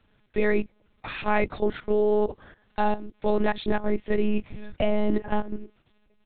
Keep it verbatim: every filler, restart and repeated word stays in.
very high cultural, um, full nationality city, and um,